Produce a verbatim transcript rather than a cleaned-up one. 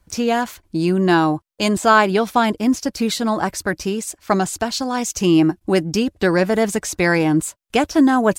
T F, you know. Inside, you'll find institutional expertise from a specialized team with deep derivatives experience. Get to know what's